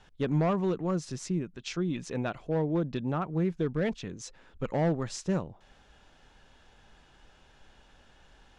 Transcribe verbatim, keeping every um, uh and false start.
Yet marvel it was to see that the trees in that hoar wood did not wave their branches, but all were still.